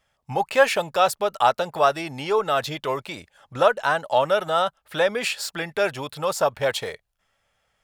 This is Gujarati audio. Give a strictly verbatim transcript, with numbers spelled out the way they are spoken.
મુખ્ય શંકાસ્પદ આતંકવાદી neo Nazi ટોળકી blood and ઓનરના Flemish splinter જૂથનો સભ્ય છે.